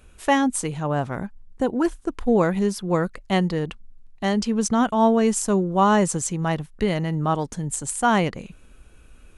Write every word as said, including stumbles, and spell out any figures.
Fancy, however, that with the poor his work ended, and he was not always so wise as he might have been in Muddleton society.